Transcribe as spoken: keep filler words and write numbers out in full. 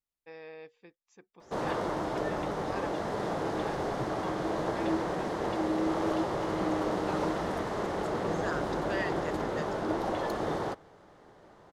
se, effe- se possiamo effettuare appunto. Esatto, beh, anche perché